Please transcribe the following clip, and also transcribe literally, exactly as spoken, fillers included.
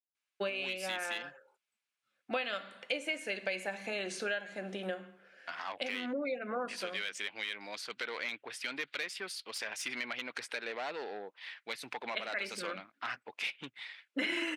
juega. Uy, sí, sí. Bueno, es ese el paisaje del sur argentino. Ah, ok. Es muy hermoso. Eso te iba a decir, es muy hermoso, pero en cuestión de precios, o sea, sí me imagino que está elevado o, o es un poco más es barato carísimo. Esa zona. Ah, ok.